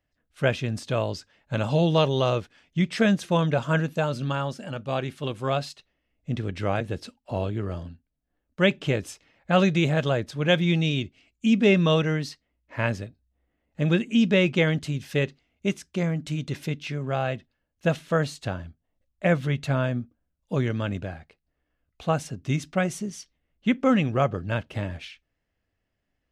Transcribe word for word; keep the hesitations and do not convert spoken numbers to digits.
fresh installs, and a whole lot of love, you transformed one hundred thousand miles and a body full of rust into a drive that's all your own. Brake kits, L E D headlights, whatever you need, eBay Motors has it. And with eBay Guaranteed Fit, it's guaranteed to fit your ride the first time, every time, or your money back. Plus, at these prices, you're burning rubber, not cash.